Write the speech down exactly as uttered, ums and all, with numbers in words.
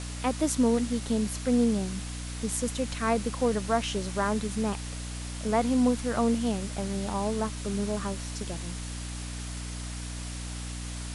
At this moment he came springing in. His sister tied the cord of rushes round his neck, led him with her own hand, and they all left the little house together.